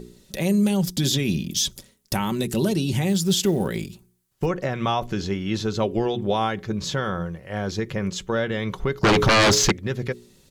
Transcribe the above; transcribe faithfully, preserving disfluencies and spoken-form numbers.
and mouth disease. Tom Nicoletti has the story. Foot and mouth disease is a worldwide concern as it can spread and quickly cause significant